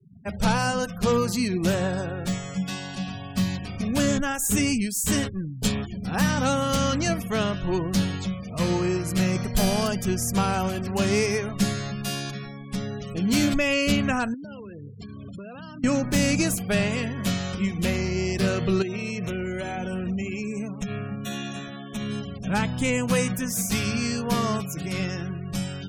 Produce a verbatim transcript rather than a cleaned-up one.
that pile of clothes you left. When I see you sitting out on your front porch, always make a point to smile and wave. And you may not know it, but I'm your biggest fan. You made a believer out of me, and I can't wait to see you once again.